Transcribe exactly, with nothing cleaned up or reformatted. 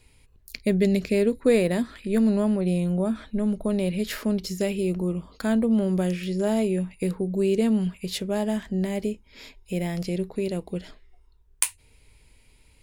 Ebinika erikwera y'omunwa muraingwa n'omukono eriho ekifundikizo ahaiguru kandi omu mbaju zaayo ehugwiremu ekibara nari erangi erikwiragura.